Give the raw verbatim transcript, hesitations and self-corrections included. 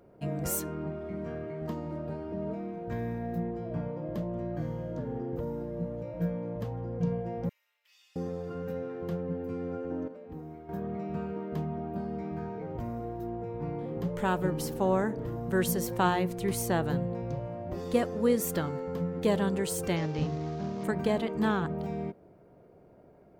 things. Proverbs four, verses five through seven. Get wisdom, get understanding, forget it not.